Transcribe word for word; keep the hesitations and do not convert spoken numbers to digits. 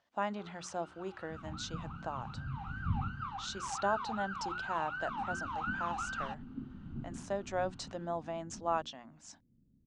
finding herself weaker than she had thought. She stopped an empty cab that presently passed her, and so drove to the Milvains' lodgings.